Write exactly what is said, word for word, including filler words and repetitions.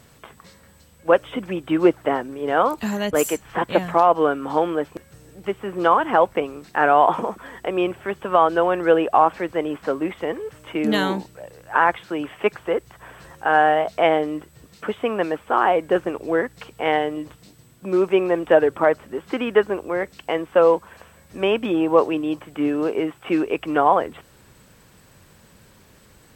what should we do with them, you know? Oh, like, it's such yeah. a problem, homelessness. This is not helping at all. I mean, first of all, no one really offers any solutions to no. actually fix it. Uh, and pushing them aside doesn't work, and moving them to other parts of the city doesn't work. And so maybe what we need to do is to acknowledge